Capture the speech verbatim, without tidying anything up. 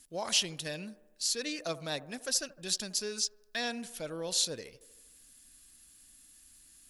Washington, city of magnificent distances and federal city.